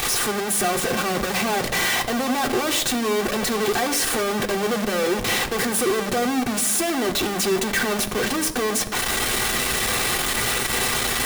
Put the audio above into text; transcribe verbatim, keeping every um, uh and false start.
for themselves at Harbour Head, and did not wish to move until the ice formed over the bay, because it would then be so much easier to transport his goods